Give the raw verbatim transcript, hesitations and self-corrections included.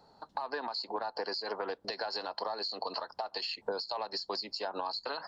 Avem asigurate rezervele de gaze naturale, sunt contractate și stau la dispoziția noastră.